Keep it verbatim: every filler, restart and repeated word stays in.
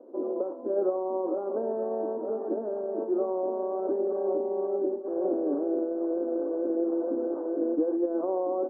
گریه ها